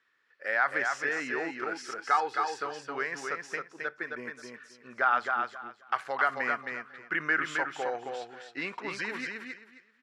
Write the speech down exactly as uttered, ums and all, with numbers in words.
É, A V C, é, A V C e outras, outras causas, causas são, são doenças tempo-dependentes, engasgo, afogamento, afogamento primeiros, primeiros socorros, socorros e inclusive, inclusive